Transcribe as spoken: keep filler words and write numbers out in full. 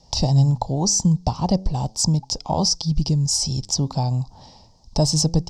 für einen großen Badeplatz mit ausgiebigem Seezugang. Das ist aber